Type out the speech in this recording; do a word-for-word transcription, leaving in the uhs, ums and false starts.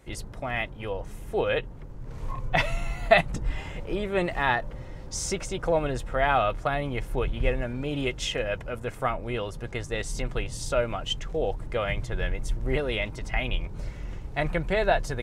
is plant your foot. And even at sixty kilometers per hour, planting your foot, you get an immediate chirp of the front wheels because there's simply so much torque going to them. It's really entertaining. And compare that to the